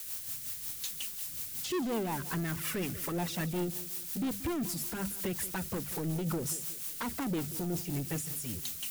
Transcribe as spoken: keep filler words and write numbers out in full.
Chidera and her friend Folashade dey plan to start tech startup for Lagos after they finish university.